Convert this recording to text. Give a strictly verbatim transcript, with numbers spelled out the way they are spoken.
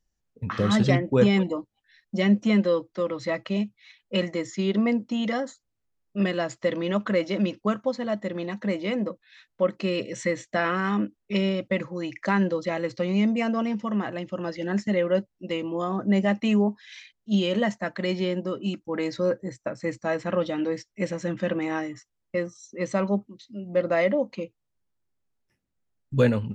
Ah, Entonces ya el cuerpo, entiendo, ya entiendo, doctor. O sea que el decir mentiras me las termino creyendo, mi cuerpo se la termina creyendo porque se está eh, perjudicando, o sea, le estoy enviando la, informa- la información al cerebro de, de modo negativo y él la está creyendo y por eso está, se está desarrollando es- esas enfermedades. ¿Es, es algo pues, verdadero o qué? bueno,